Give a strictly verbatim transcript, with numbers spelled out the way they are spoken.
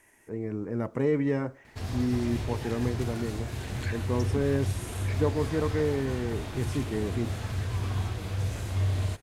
en, el, en la previa y posteriormente también, ¿no? Entonces, yo considero que, que sí, que